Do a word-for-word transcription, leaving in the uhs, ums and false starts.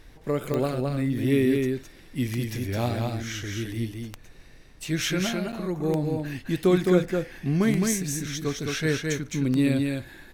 прохладной веет и ветвями шевелит. Тишина кругом, и только мысли что-то шепчут мне.